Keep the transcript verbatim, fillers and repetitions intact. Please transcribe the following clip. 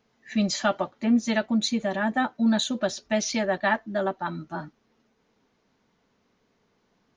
Fins fa poc temps era considerada una subespècie de gat de la pampa.